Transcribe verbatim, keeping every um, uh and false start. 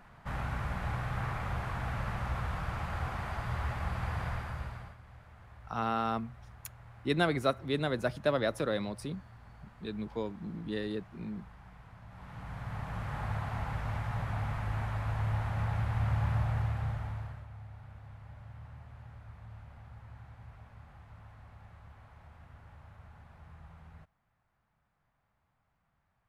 A jedna vec, jedna vec zachytáva viacero emócií. Jednoducho je... je